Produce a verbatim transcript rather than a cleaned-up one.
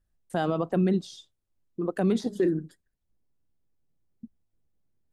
فما بكملش ما بكملش الفيلم.